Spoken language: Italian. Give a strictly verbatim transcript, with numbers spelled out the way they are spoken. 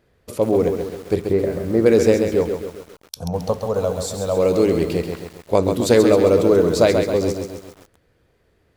a favore, perché a me per esempio è molto a cuore la questione dei lavoratori, perché quando tu sei un lavoratore lo sai che cosa